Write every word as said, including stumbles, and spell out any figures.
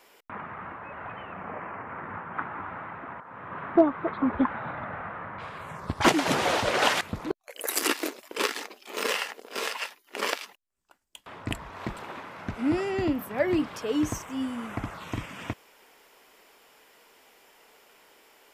Yeah, I've got something. Mmm, very tasty.